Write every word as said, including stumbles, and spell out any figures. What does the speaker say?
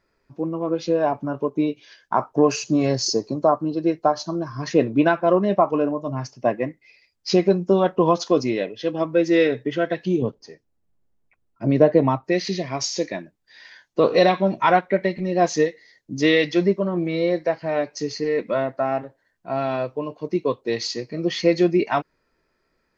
সম্পূর্ণভাবে সে আপনার প্রতি আক্রোশ নিয়ে এসছে, কিন্তু আপনি যদি তার সামনে হাসেন, বিনা কারণে পাগলের মতন হাসতে থাকেন, সে কিন্তু একটু হকচকিয়ে যাবে। সে ভাববে যে বিষয়টা কি হচ্ছে, আমি তাকে মারতে এসেছি, সে হাসছে কেন? তো এরকম আর একটা টেকনিক আছে, যে যদি কোনো মেয়ের দেখা যাচ্ছে সে আহ, তার আহ কোনো ক্ষতি করতে এসছে, কিন্তু সে যদি